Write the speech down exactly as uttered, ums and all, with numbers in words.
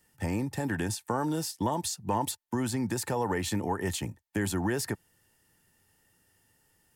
pain, tenderness, firmness, lumps, bumps, bruising, discoloration, or itching. There's a risk of